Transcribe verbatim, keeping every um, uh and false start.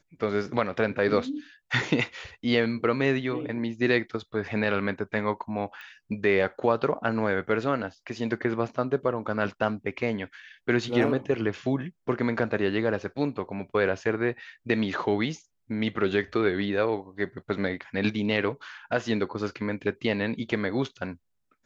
Entonces, bueno, treinta y dos. Y en promedio, en mis directos, pues generalmente tengo como de a cuatro a nueve personas, que siento que es bastante para un canal tan pequeño. Pero si quiero Claro. meterle full, porque me encantaría llegar a ese punto, como poder hacer de, de mis hobbies mi proyecto de vida o que pues me gane el dinero haciendo cosas que me entretienen y que me gustan.